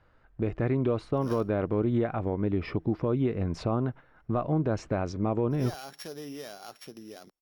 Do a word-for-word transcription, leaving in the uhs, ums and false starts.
بهترین داستان را درباره عوامل شکوفایی انسان و آن دسته از موانع